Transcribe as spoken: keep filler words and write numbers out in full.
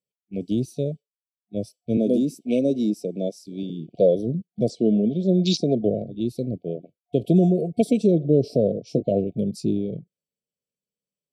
Надійся, на, не, надійся, не надійся на свій розум, на свою мудрість, а надійся на Бога. Надійся на Бога. Тобто, ну, по суті, якби, що, що кажуть нам ці